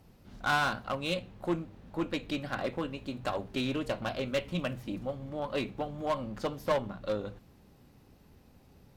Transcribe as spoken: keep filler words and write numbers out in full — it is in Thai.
อ่าเอางี้คุณคุณไปกินหาไอ้พวกนี้กินเก่ากีรู้จักไหมไอ้เม็ดที่มันสีม่วงม่วงเอ้ยม่วงม่วงส้มส้มอ่ะเออ